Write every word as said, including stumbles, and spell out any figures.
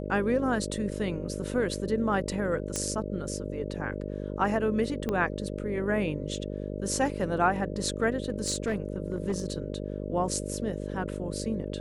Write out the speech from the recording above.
I realized two things. The first, that in my terror at the suddenness of the attack, I had omitted to act as prearranged. The second, that I had discredited the strength of the visitant, whilst Smith had foreseen it.